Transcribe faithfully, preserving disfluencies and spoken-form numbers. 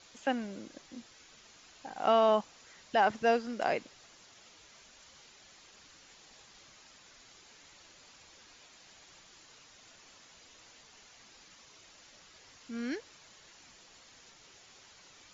استنى. اه لا، في thousand island. امم